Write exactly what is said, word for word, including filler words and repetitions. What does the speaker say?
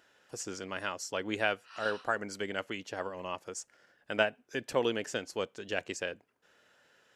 offices in my house. Like we have, our apartment is big enough, we each have our own office. And that, it totally makes sense what Jackie said.